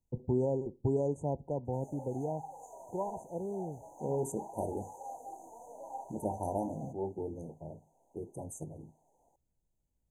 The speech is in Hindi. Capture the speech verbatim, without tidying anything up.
पुयल पुयल साहब का बहुत ही बढ़िया क्रॉस। अरे ओ से खा गया, मुझे हारा नहीं, वो गोल नहीं हो पाया, एक चांस से नहीं।